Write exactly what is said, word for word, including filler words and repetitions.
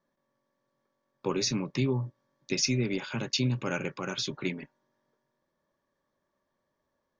Por ese motivo, decide viajar a China para reparar su crimen.